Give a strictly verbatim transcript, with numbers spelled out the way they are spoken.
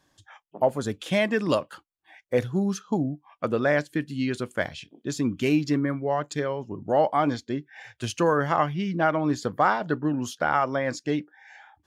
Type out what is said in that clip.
offers a candid look at who's who of the last fifty years of fashion. This engaging memoir tells with raw honesty the story of how he not only survived the brutal style landscape,